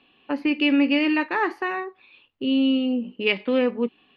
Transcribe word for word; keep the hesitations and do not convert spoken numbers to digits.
Así que me quedé en la casa y, y estuve pucha,